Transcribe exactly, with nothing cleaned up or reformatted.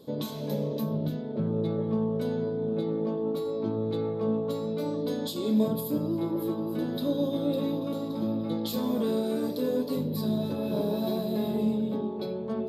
chỉ một phút thôi cho đời tôi thêm dài,